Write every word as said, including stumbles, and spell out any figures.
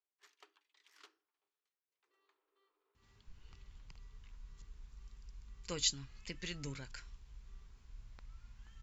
Точно, ты придурок.